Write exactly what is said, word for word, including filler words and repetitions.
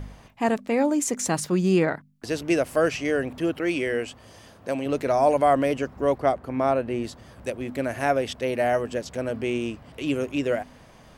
had a fairly successful year. This will be the first year in two or three years that when you look at all of our major row crop commodities that we're going to have a state average that's going to be either either